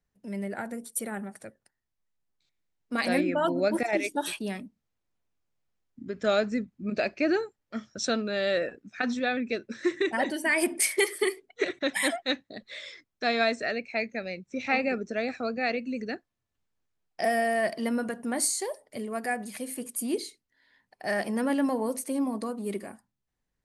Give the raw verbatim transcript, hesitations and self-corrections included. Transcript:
من القعدة كتير على المكتب، مع ان انا طيب بقعد ووجع بكتر رجلك صح يعني. بتقعدي متأكدة؟ عشان آه، محدش بيعمل كده. ساعات وساعات. طيب عايز اسألك حاجة كمان، في حاجة اوكي. بتريح وجع رجلك ده؟ أه لما بتمشى الوجع بيخف كتير. أه انما لما بقعد تاني الموضوع بيرجع.